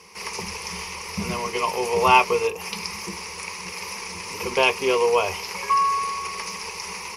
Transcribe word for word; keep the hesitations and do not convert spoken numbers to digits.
And then we're going to overlap with it and come back the other way.